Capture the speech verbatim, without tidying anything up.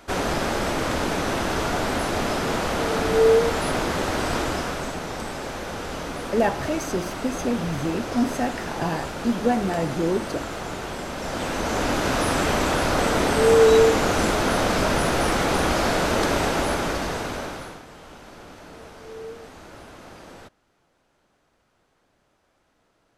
La presse spécialisée consacre à Iguana Yacht